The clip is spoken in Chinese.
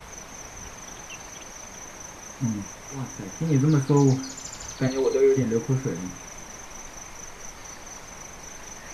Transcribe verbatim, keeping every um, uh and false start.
嗯，哇塞，听你这么说，我感觉我都有点流口水了。